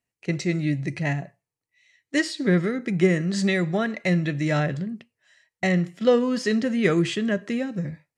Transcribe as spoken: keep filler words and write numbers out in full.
continued the cat. "This river begins near one end of the island and flows into the ocean at the other.